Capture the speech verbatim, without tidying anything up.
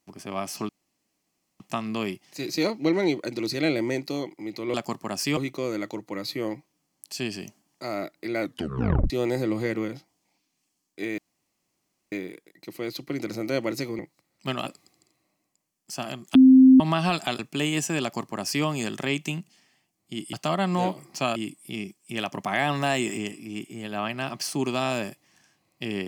porque se va soltando y... Sí, sí, vuelvan a introducir el elemento mitológico la corporación. de la corporación. Sí, sí. Uh, en las acciones de los héroes. Eh, eh, que fue súper interesante, me parece que... Bueno, bueno a, o sea, a, más al, al play ese de la corporación y del rating... Y, y hasta ahora no, claro. o sea, y, y, y de la propaganda y, y, y de la vaina absurda de, eh,